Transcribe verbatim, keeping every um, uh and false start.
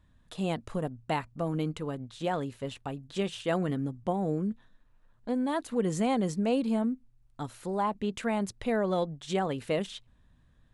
Can't put a backbone into a jellyfish by just showing him the bone. And that's what his aunt has made him, a flappy transparalleled jellyfish.